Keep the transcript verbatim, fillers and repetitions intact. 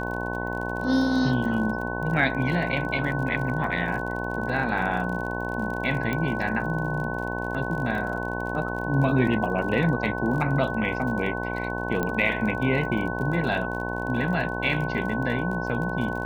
Ừm. Ừm, nhưng mà ý là em em em em muốn hỏi là thực ra là em thấy thì Đà Nẵng nói chung là nó mọi người thì bảo là đấy là một thành phố năng động này, xong rồi kiểu đẹp này kia ấy, thì không biết là nếu mà em chuyển đến đấy sống thì